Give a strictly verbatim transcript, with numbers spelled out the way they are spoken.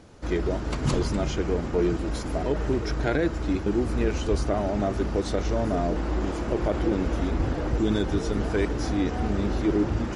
z naszego województwa. Oprócz karetki również została ona wyposażona w opatrunki, płyny dezynfekcji chirurgicznej.